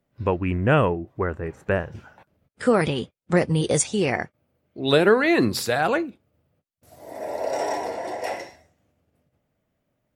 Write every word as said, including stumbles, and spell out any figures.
but we know where they've been. Cordy, Brittany is here. Let her in, Sally.